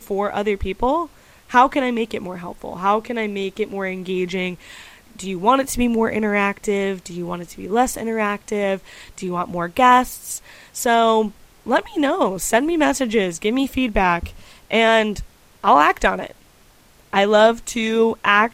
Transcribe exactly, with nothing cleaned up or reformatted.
for other people, how can I make it more helpful? How can I make it more engaging? Do you want it to be more interactive? Do you want it to be less interactive? Do you want more guests? So let me know. Send me messages. Give me feedback. And I'll act on it. I love to act